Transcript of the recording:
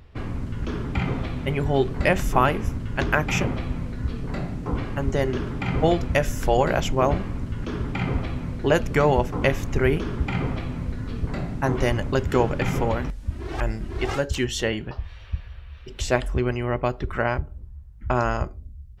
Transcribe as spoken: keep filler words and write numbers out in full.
and you hold F five and action, and then hold F four as well, let go of F three, and then let go of F four, and it lets you save exactly when you're about to grab. Uh,